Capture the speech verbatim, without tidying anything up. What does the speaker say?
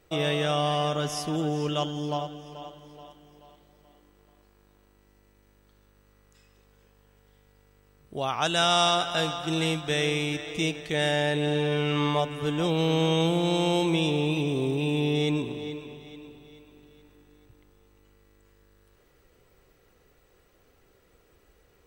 या रसूल अल्लाह वअला अहली बैतिकल मज़लूमीन